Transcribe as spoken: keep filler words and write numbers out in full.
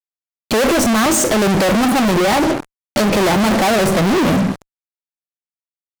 Creo que es más el entorno familiar en que le ha marcado a este niño.